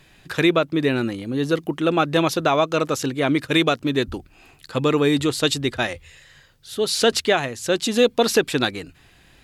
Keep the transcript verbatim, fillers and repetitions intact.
खरी बातमी देणं नाही आहे. म्हणजे जर कुठलं माध्यम असं दावा करत असेल की आम्ही खरी बातमी देतो, खबर वही जो सच दिखाए, सो सच क्या है? Such is a perception again.